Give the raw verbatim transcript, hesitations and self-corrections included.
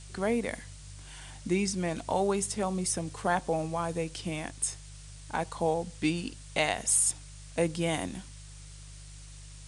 greater. These men always tell me some crap on why they can't. I call B S. Again.